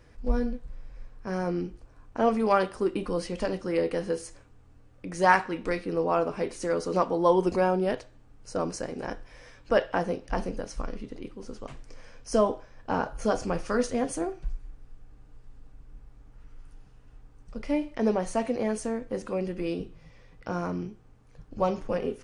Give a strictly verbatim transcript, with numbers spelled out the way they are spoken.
one. Um, I don't know if you want to include equals here. Technically, I guess it's exactly breaking the water, the height zero, so it's not below the ground yet. So I'm saying that. But I think I think that's fine if you did equals as well. So, uh, so that's my first answer. Okay, and then my second answer is going to be um, one point eight